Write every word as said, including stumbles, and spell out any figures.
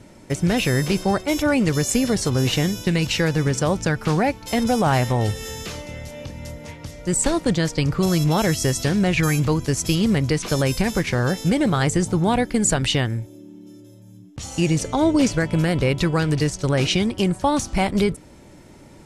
is measured before entering the receiver solution to make sure the results are correct and reliable. The self-adjusting cooling water system measuring both the steam and distillate temperature minimizes the water consumption. It is always recommended to run the distillation in F O S patented